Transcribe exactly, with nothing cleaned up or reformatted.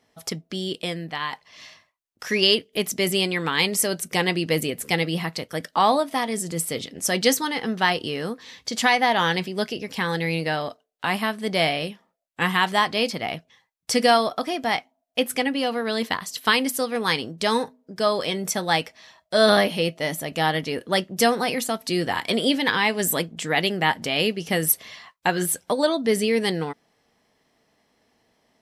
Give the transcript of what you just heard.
to be in that create, it's busy in your mind. So it's going to be busy. It's going to be hectic. Like all of that is a decision. So I just want to invite you to try that on. If you look at your calendar and you go, I have the day, I have that day today, to go, okay, but it's going to be over really fast. Find a silver lining. Don't go into like, oh, I hate this. I got to do, like, don't let yourself do that. And even I was like dreading that day because I was a little busier than normal.